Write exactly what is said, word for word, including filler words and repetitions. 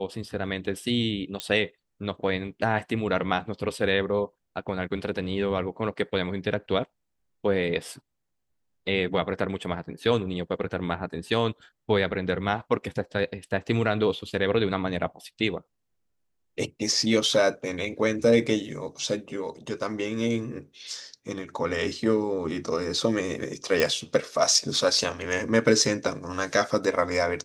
o sinceramente si, no sé, nos pueden ah, estimular más nuestro cerebro a- con algo entretenido, algo con lo que podemos interactuar, pues eh, voy a prestar mucho más atención, un niño puede prestar más atención, puede aprender más porque está, está, está estimulando su cerebro de una manera positiva. Es que sí, o sea, ten en cuenta de que yo, o sea, yo, yo también en, en el colegio y todo eso me, me distraía súper fácil. O sea, si a mí me, me presentan unas gafas de realidad